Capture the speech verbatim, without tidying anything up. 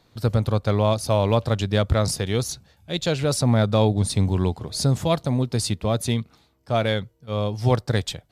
pentru a te lua sau a lua tragedia prea în serios. Aici aș vrea să mai adaug un singur lucru. Sunt foarte multe situații care uh, vor trece.